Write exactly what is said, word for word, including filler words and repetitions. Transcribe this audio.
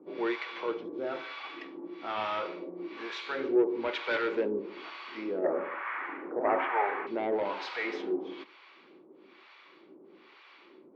where you can purchase them. Uh, the springs work much better than the uh, collapsible nylon spacers.